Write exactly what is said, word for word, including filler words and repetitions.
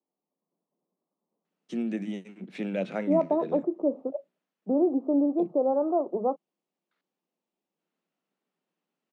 Kin dediğin filmler hangi? Ya ben açıkçası beni düşündürecek şeylerden de uzak.